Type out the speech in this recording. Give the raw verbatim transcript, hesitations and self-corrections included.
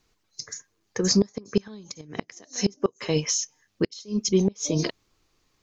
There was nothing behind him except for his bookcase, which seemed to be missing